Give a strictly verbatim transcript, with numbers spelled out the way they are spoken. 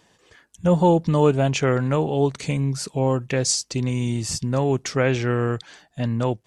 No hope, no adventure, no old kings or destinies, no treasure, and no